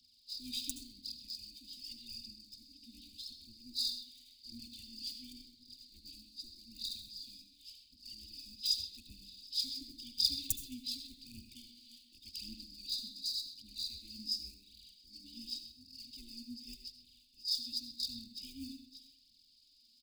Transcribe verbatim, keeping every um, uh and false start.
Frühstücken und gesellige Einladungen kommt natürlich aus der Provinz immer gerne nach Wien. Wir waren zur Wien ist ja auch eine der Hauptstädte der Psychologie, Psychiatrie, Psychotherapie bekanntermaßen. Das ist natürlich sehr ehrenvoll, wenn man hier eingeladen wird zu diesem, zu einem Thema.